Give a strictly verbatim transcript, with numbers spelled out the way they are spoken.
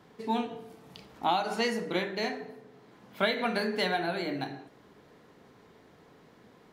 Spoon ஆறு size bread fry பண்ணுறதுக்கு தேவையான அளவு எண்ணெய்.